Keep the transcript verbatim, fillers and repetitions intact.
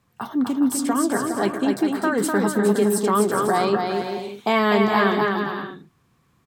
oh, I'm getting, oh, I'm getting stronger. stronger. Like, thank like, you, courage, for helping me get stronger, stronger right? right? And, um, um